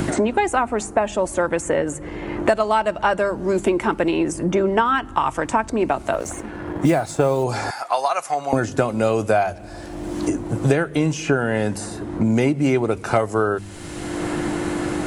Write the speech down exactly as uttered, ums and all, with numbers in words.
And you guys offer special services that a lot of other roofing companies do not offer. Talk to me about those. Yeah, so a lot of homeowners don't know that their insurance may be able to cover